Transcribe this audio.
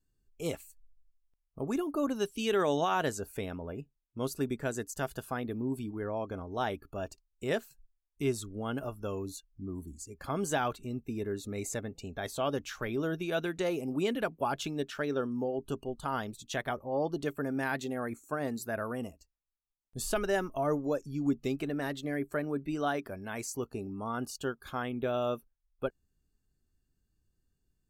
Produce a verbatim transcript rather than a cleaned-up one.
If. Well, we don't go to the theater a lot as a family, mostly because it's tough to find a movie we're all going to like, but If is one of those movies. It comes out in theaters May seventeenth. I saw the trailer the other day, and we ended up watching the trailer multiple times to check out all the different imaginary friends that are in it. Some of them are what you would think an imaginary friend would be like, a nice-looking monster, kind of. But